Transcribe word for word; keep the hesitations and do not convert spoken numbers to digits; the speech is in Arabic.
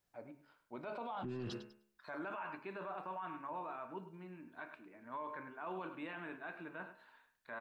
دي. وده طبعا امم. خلاه بعد كده بقى طبعا ان هو بقى مدمن اكل. يعني هو كان الاول بيعمل الاكل ده